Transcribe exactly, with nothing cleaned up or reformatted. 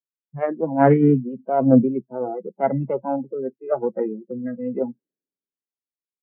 है जो हमारी गीता में भी लिखा हुआ है कि कर्म अकाउंट तो व्यक्ति का होता ही है कहीं ना कहीं जो